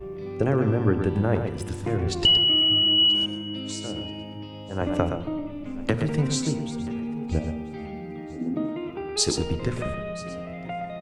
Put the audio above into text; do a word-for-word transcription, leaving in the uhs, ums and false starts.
Then I remembered that night is the fairest sun, and I thought, everything sleeps, so it would be different.